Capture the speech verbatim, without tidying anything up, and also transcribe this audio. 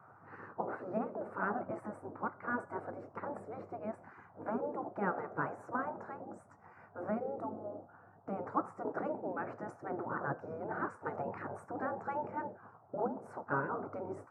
Auf jeden Fall ist es ein Podcast, der für dich ganz wichtig ist, wenn du gerne Weißwein trinkst, wenn du den trotzdem trinken möchtest, wenn du Allergien hast, weil den kannst du dann trinken und sogar mit den Historien